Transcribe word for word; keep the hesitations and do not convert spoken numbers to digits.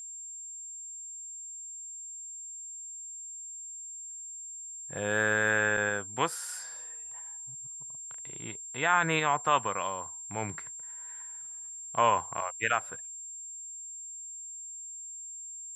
أه بص، ي- يعني يعتبر اه ممكن. اه اه بيلعب في